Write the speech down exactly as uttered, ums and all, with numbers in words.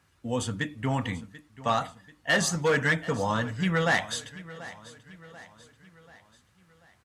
was a bit daunting, but as the boy drank the wine, he relaxed.